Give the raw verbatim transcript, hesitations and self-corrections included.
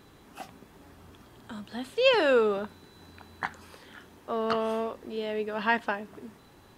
Oh, bless you. Oh, yeah, we go. High five.